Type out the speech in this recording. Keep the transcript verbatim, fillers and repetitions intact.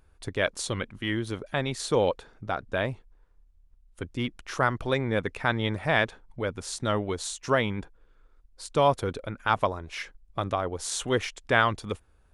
to get summit views of any sort that day. For deep trampling near the canyon head, where the snow was strained, started an avalanche, and I was swished down to the